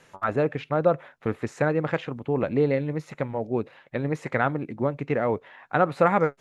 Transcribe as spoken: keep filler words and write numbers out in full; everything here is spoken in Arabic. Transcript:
مع ذلك شنايدر في في السنه دي ما خدش البطوله ليه؟ لان ميسي كان موجود، لان ميسي كان عامل اجوان كتير قوي. انا بصراحه